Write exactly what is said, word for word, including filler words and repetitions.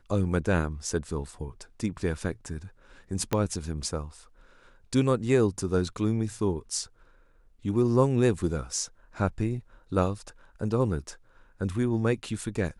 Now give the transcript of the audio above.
"Oh, madame," said Villefort, deeply affected, in spite of himself, "do not yield to those gloomy thoughts. You will long live with us, happy, loved, and honored, and we will make you forget